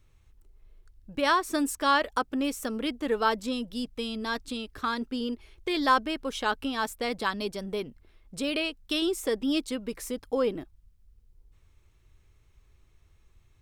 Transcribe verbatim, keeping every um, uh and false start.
ब्याह् संस्कार अपने समृद्ध रवाजें, गीतें, नाचें, खान पीन ते लाबे पोशाकें आस्तै जाने जंदे न, जेह्‌ड़े केईं सदियें च विकसत होए न।